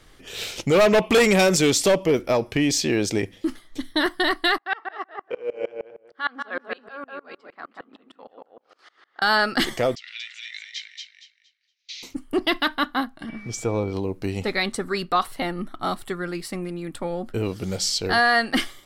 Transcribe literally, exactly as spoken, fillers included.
No, I'm not playing Hanzo. Stop it, L P. Seriously. Hanzo, the only way to counter Newtor. Um. Counter anything. He's still a little O P. They're going to rebuff him after releasing the new Torb. It will be necessary. Um.